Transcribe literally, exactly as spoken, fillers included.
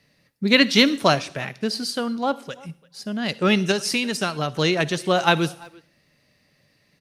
We get a gym flashback. This is so lovely. So nice. I mean, the scene is not lovely. I just, I was